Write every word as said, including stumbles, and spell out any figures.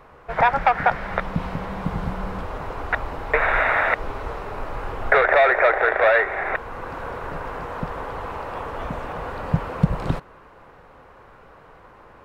Papa Foxtrot. Go Charlie Tuxer flight.